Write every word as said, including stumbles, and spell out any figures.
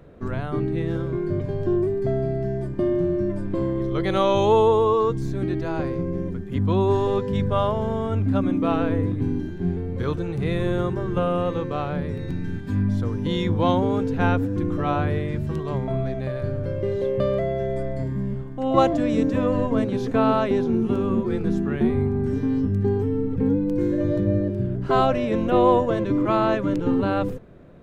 Around him, he's looking old, soon to die, but people keep on coming by, building him a lullaby, so he won't have to cry from loneliness. What do you do when your sky isn't blue in the spring? How do you know when to cry, when to laugh?